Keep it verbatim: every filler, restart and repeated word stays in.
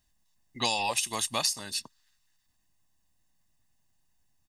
Gosto, gosto bastante.